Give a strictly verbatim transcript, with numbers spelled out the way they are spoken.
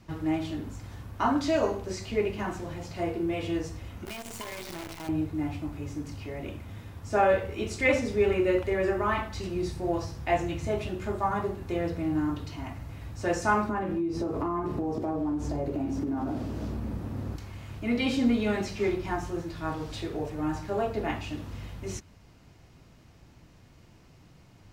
United Nations until the Security Council has taken measures necessary to maintain international peace and security. So it stresses really that there is a right to use force as an exception provided that there has been an armed attack. So some kind of use of armed force by one state against another. In addition, the U N Security Council is entitled to authorise collective action. This